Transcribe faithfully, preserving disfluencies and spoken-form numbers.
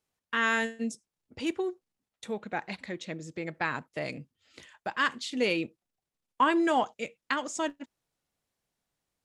And people talk about echo chambers as being a bad thing, but actually I'm not, outside of